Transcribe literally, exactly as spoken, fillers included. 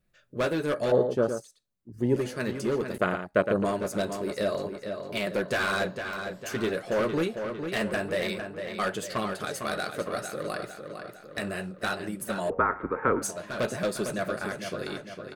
Whether they're all just really trying to deal with the fact that their mom was mentally ill and their dad treated it horribly, and then they are just traumatized by that for the rest of their life, and then that leads them all back to the house, but the house was never actually